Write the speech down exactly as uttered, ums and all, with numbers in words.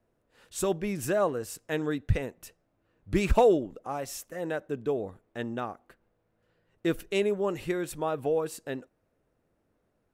So be zealous and repent. Behold, I stand at the door and knock. If anyone hears my voice and